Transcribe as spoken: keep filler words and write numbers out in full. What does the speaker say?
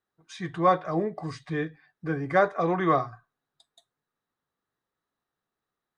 situat a un coster dedicat a l'olivar.